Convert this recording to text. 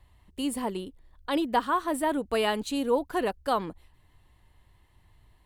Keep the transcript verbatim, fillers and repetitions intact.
ती झाली आणि दहा हजार रुपयांची रोख रक्कम